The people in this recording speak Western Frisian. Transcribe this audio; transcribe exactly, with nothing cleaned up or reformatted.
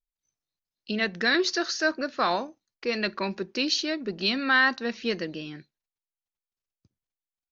Yn it geunstichste gefal kin de kompetysje begjin maart wer fierder gean.